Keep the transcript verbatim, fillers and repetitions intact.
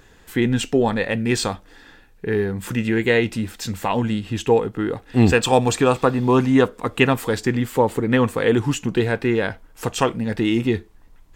finde sporene af nisser, øh, fordi de jo ikke er i de sådan, faglige historiebøger. Mm. Så jeg tror måske også bare, din måde lige at, at genopfriske det, lige for at få det nævnt for alle. Husk nu, det her, det er fortolkninger, det er ikke